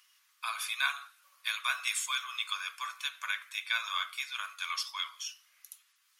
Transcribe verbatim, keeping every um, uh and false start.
Al final, el bandy fue el único deporte practicado aquí durante los Juegos.